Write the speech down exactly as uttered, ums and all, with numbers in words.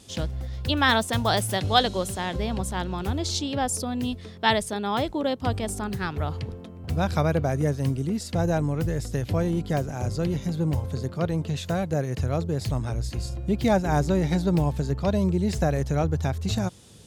شد. این مراسم با استقبال گسترده مسلمانان شیعی و سنی و رسانه‌های گروه پاکستان همراه بود. و خبر بعدی از انگلیس و در مورد استعفای یکی از اعضای حزب محافظه‌کار این کشور در اعتراض به اسلام هراسی است. یکی از اعضای حزب محافظه‌کار انگلیس در اعتراض به تفتیش